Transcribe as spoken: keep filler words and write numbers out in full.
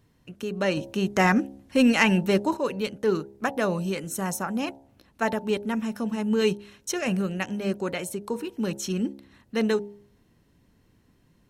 Kỳ bảy, kỳ tám, hình ảnh về Quốc hội điện tử bắt đầu hiện ra rõ nét. Và đặc biệt năm hai không hai không, trước ảnh hưởng nặng nề của đại dịch cô vít mười chín, lần đầu